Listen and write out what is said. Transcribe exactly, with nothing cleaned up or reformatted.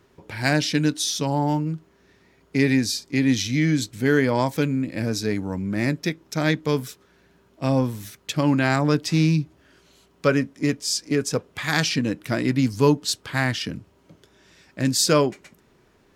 passionate song. It is it is used very often as a romantic type of of tonality, but it, it's it's a passionate kind. It evokes passion, and so